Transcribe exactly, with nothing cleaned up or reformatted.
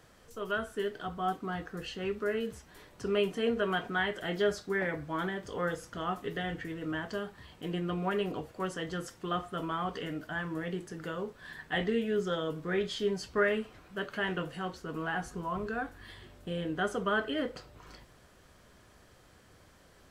So that's it about my crochet braids. To maintain them at night, I just wear a bonnet or a scarf. It doesn't really matter. And in the morning, of course, I just fluff them out and I'm ready to go. I do use a braid sheen spray. That kind of helps them last longer. And that's about it.